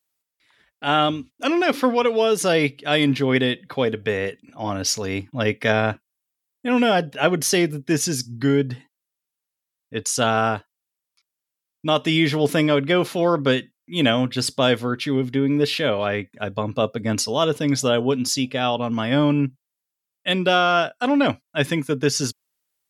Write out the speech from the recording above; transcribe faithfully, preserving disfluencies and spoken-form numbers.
Um, I don't know, for what it was, I, I enjoyed it quite a bit, honestly. Like, uh, I don't know, I, I would say that this is good. It's, uh, not the usual thing I would go for, but, you know, just by virtue of doing this show, I, I bump up against a lot of things that I wouldn't seek out on my own. And, uh, I don't know, I think that this is